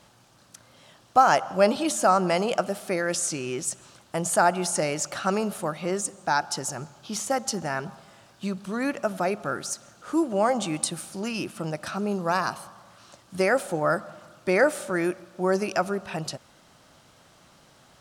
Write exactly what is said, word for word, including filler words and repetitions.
But when he saw many of the Pharisees and Sadducees coming for his baptism, he said to them, "You brood of vipers, who warned you to flee from the coming wrath? Therefore, bear fruit worthy of repentance."